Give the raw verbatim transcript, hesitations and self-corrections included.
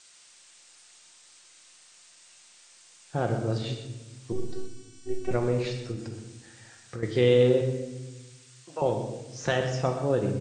Cara, eu gosto de tudo. Literalmente tudo. Porque, bom, séries favoritas.